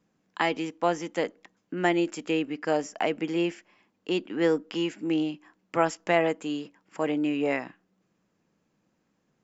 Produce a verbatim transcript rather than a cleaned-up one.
I deposited money today because I believe it will give me prosperity for the new year.